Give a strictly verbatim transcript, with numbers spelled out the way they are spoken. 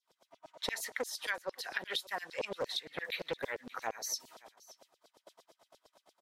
Jessica struggled to understand English in her kindergarten class.